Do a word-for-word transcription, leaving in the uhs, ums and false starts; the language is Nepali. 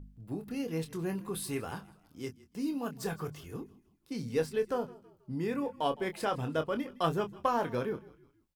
बुफे रेस्टुरेन्टको सेवा यति मज्जाको थियो कि यसले त मेरो अपेक्षाभन्दा पनि अझ पार गऱ्यो।